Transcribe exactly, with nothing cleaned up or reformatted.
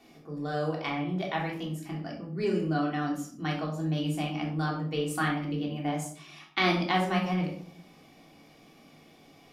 low end. Everything's kind of like really low notes. Michael's amazing. I love the bass line in the beginning of this. And as my kind of